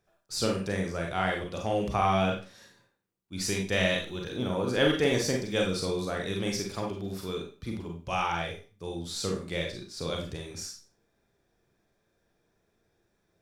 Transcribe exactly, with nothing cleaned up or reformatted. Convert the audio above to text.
certain things. Like, all right, with the HomePod, we sync that with, you know, it's, everything is synced together. So it's like, it makes it comfortable for people to buy those certain gadgets. So everything's